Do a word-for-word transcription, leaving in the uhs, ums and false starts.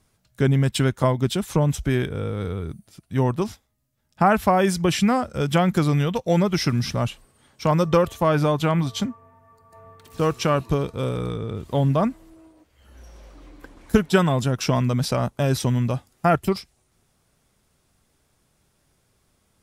ganimetçi ve kavgacı, front bir e, yordle. Her faiz başına e, can kazanıyordu. ona düşürmüşler. Şu anda dört faiz alacağımız için dört çarpı ondan kırk can alacak şu anda mesela el sonunda. Her tur